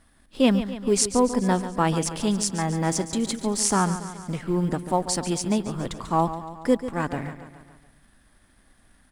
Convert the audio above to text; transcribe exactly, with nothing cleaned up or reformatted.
him who is spoken of by his kinsmen as a dutiful son, and whom the folks of his neighborhood call good brother.